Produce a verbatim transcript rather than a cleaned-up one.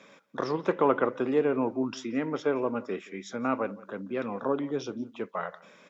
Resulta que la cartellera en alguns cinemes era la mateixa i s'anaven canviant els rotlles a mitja part.